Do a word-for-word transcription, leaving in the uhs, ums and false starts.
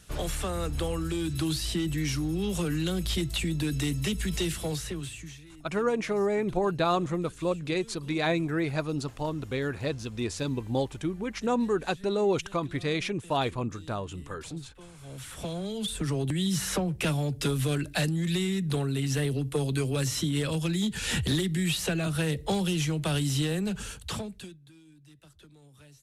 Enfin, dans le dossier du jour, l'inquiétude des députés français au sujet... A torrential rain poured down from the floodgates of the angry heavens upon the bared heads of the assembled multitude, which numbered at the lowest computation five hundred thousand persons. En France, aujourd'hui, cent quarante vols annulés dans les aéroports de Roissy et Orly, les bus à l'arrêt en région parisienne, trente-deux départements restent